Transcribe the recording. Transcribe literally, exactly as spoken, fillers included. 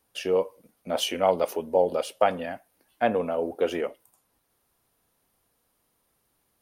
La selecció nacional de futbol d'Espanya en una ocasió.